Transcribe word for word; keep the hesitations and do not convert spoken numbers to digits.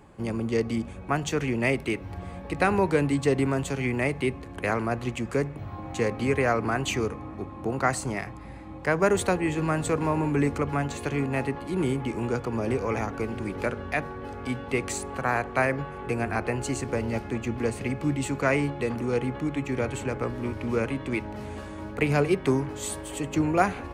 yang menjadi Manchester United. Kita mau ganti jadi Manchester United, Real Madrid juga jadi Real Mansur, pungkasnya. Kabar Ustadz Yusuf Mansur mau membeli klub Manchester United ini diunggah kembali oleh akun Twitter at idextratime dengan atensi sebanyak tujuh belas ribu disukai dan dua ribu tujuh ratus delapan puluh dua retweet. Perihal itu, sejumlah